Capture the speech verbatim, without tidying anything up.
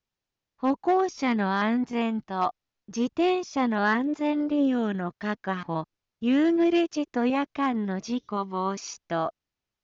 歩行者の安全と自転車の安全利用の確保、夕暮れ時と夜間の事故防止と